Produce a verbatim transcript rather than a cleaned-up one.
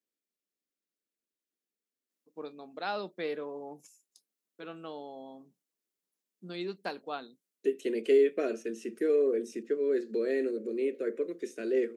por nombrado, pero, pero no, no he ido tal cual. Tiene que ir, parce, el sitio, el sitio es bueno, es bonito, hay por lo que está lejos.